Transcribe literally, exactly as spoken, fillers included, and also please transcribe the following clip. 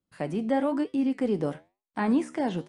ходить дорога или коридор. Они скажут: